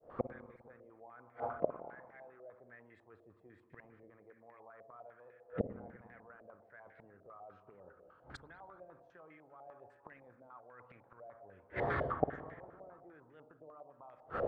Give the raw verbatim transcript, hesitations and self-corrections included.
whatever extent you want. I highly recommend you switch to two strings. You're going to get more life out of it. You're not going to ever end up trapped in your garage door. So now we're going to show you why the spring is not working correctly. So what we want to do is lift the door up about